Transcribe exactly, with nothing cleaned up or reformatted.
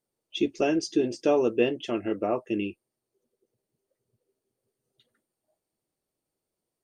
She plans to install a bench on her balcony.